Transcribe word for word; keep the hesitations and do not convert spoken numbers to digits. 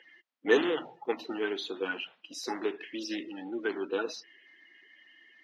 Mais non, continua le sauvage, qui semblait puiser une nouvelle audace.